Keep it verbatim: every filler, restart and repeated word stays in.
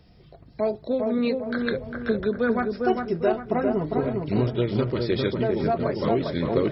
Полковник КГБ в отставке, да? Правильно, правильно. Может, даже в запасе. Я сейчас не помню. Повысили,